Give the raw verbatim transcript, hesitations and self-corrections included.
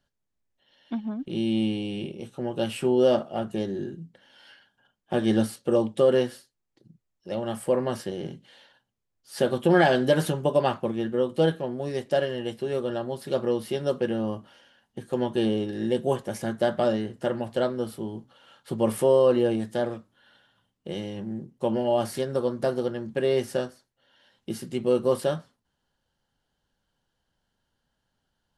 Ujú. Y es como que ayuda a que, el, a que los productores de alguna forma se, se acostumbran a venderse un poco más, porque el productor es como muy de estar en el estudio con la música produciendo, pero es como que le cuesta esa etapa de estar mostrando su, su portfolio y estar eh, como haciendo contacto con empresas y ese tipo de cosas.